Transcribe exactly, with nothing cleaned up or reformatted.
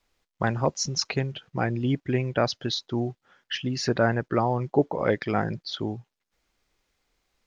Mein Herzenskind, mein Liebling, das bist du, schließe deine blauen Guckäuglein zu.